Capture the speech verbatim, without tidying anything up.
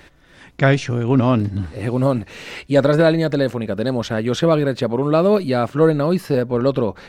Kaixo, egunon. Egunon. Y atrás de la línea telefónica tenemos a Joseba Aguirretxea por un lado y a Floren Oiz por el otro.